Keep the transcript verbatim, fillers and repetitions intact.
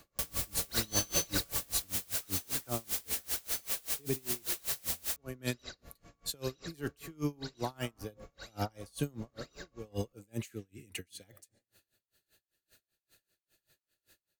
Employment. So these are two lines that uh, I assume are, will eventually intersect.